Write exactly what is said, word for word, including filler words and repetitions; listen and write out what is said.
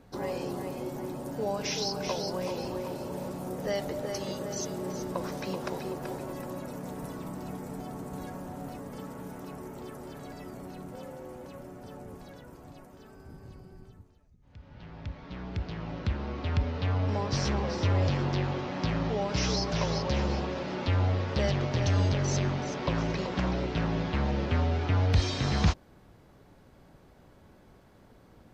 Rain washes away the deeds of people.